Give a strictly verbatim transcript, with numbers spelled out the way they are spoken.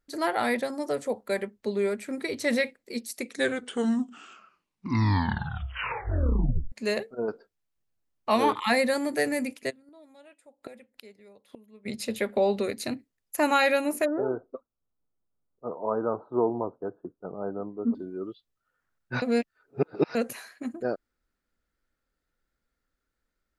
Öğrenciler ayranı da çok garip buluyor. Çünkü içecek içtikleri tüm Evet. ama Evet. ayranı denediklerinde onlara çok garip geliyor tuzlu bir içecek olduğu için. Sen ayranı seviyor Evet. musun? A ayransız olmaz gerçekten. Ayranı da seviyoruz. Evet. Evet. Ya